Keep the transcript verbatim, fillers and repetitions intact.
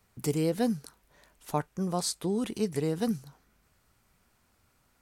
Dreven. Farten var stor i dreven.